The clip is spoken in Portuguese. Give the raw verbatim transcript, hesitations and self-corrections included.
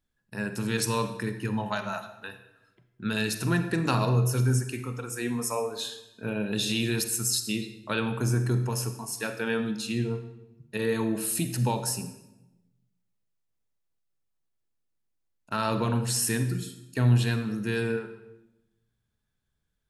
Eh, tu vês logo que aquilo não vai dar, né? Mas também depende da aula, de certeza que encontras aí umas aulas eh, giras de se assistir. Olha, uma coisa que eu te posso aconselhar também é muito giro, é o fitboxing. Há agora uns centros, que é um género de